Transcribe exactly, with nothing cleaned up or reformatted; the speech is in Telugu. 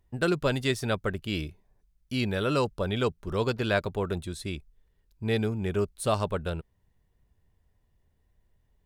గంటలు పనిచేసినప్పటికీ ఈ నెలలో పనిలో పురోగతి లేకపోవడం చూసి నేను నిరుత్సాహపడ్డాను.